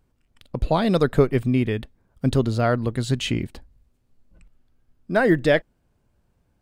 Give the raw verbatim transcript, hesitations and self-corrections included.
Apply another coat if needed until desired look is achieved. Now your deck